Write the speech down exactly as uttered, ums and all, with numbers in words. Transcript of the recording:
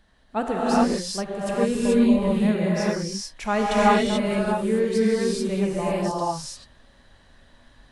Others, like the three Bohemian Marys, tried to make up for the years and years they had lost.